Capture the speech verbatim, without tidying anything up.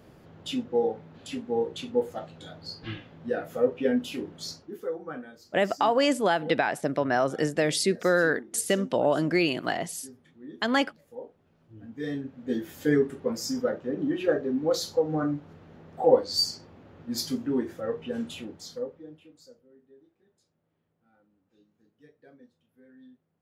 tubal, tubal, tubal factors. Mm. Yeah, fallopian tubes. If a woman has what I've always loved about Simple Mills is their super simple ingredient list. Unlike and then they fail to conceive again. Usually the most common cause is to do with fallopian tubes. Fallopian tubes are very delicate. Um, they, they get damaged very